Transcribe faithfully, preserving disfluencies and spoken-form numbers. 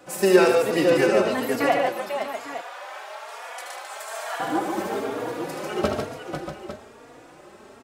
See us be together. Let's do it. Let's do it.